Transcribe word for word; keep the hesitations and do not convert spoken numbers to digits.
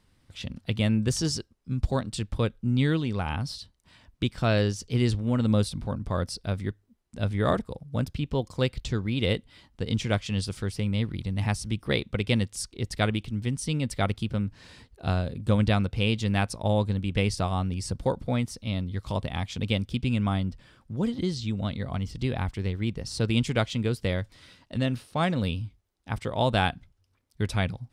Again, this is important to put nearly last because it is one of the most important parts of your of your article. Once people click to read it, the introduction is the first thing they read, and it has to be great. But again, it's it's got to be convincing. It's got to keep them uh, going down the page, and that's all going to be based on the support points and your call to action. Again, keeping in mind what it is you want your audience to do after they read this. So the introduction goes there, and then finally, after all that, your title.